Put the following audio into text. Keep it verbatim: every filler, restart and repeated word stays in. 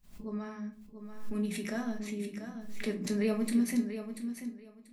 un poco más unificada, unificada, que tendría mucho más sentido, mucho más sentido.